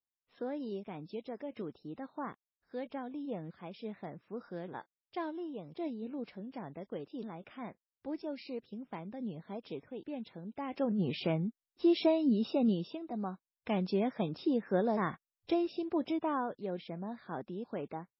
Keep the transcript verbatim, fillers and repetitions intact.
所以感觉这个主题的话和赵丽颖还是很符合了。赵丽颖这一路成长的轨迹来看，不就是平凡的女孩只蜕变成大众女神，跻身一线女星的吗？感觉很契合了啊，真心不知道有什么好诋毁的。